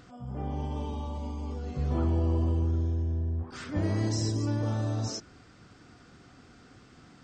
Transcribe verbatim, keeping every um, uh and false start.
Christmas.